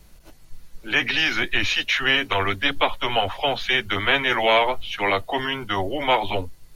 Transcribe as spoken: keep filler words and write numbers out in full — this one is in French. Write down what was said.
L'église est située dans le département français de Maine-et-Loire, sur la commune de Roumarzon.